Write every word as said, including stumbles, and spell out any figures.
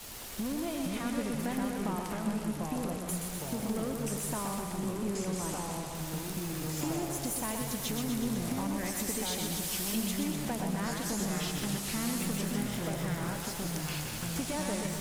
Luna encountered a friendly fall named Felix, who glowed with a solid ethereal light. Felix decided to join Luna on her expedition, intrigued by the magical map and mechanics of the ritual. Together,